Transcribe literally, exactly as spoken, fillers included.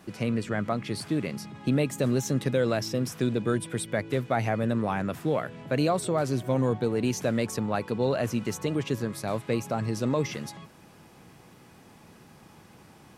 To tame his rambunctious students, he makes them listen to their lessons through the bird's perspective by having them lie on the floor. But he also has his vulnerabilities that makes him likable, as he distinguishes himself based on his emotions.